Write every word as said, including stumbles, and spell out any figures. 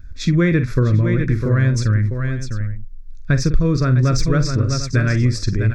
She waited for a moment before answering. I suppose I'm less restless than I used to be.